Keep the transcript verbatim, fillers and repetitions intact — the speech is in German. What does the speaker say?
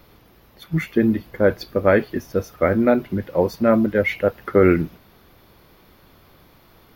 Zuständigkeitsbereich ist das Rheinland mit Ausnahme der Stadt Köln.